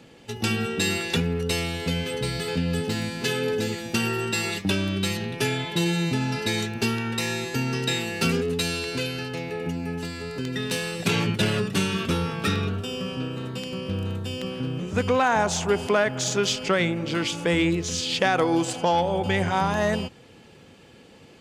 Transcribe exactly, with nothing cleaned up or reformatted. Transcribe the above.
The glass reflects a stranger's face, shadows fall behind.